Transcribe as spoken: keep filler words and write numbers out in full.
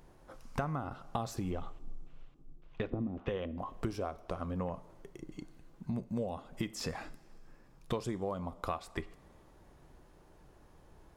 Tämä asia ja tämä teema pysäyttää minua, mua itseä tosi voimakkaasti.